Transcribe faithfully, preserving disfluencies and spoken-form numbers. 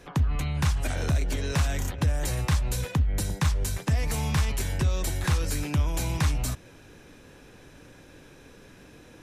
I like it like that. They gon' make it double cause they know